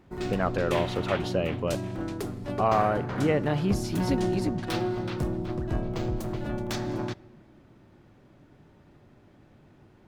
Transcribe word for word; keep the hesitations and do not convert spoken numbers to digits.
been out there at all, so it's hard to say. But uh, yeah, no, he's he's a he's a.